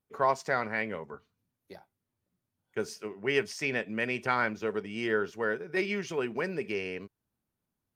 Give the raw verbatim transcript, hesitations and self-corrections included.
crosstown hangover. Yeah. Because we have seen it many times over the years where they usually win the game,